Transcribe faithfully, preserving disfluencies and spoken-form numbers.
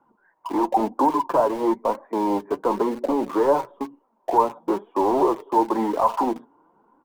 Eu, com todo carinho e paciência, também converso com as pessoas sobre a função